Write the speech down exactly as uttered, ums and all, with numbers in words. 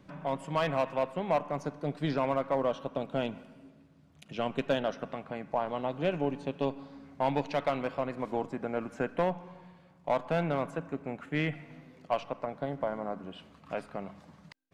Անցումային հատվածում մարդկանց հետ կնքվի ժամանակավոր աշխատանքային ժամկետային աշխատանքային պայմանագրեր, որից հետո ամբողջական մեխանիզմը գործի դնելուց հետո արդեն նրանց հետ կկնքվի աշխատանքային պայմանագրեր, այսքանը։